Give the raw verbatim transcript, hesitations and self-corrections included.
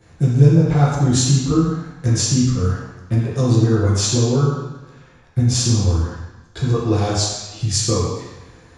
And then the path grew steeper and steeper, and Elzevir went slower and slower, till at last he spoke.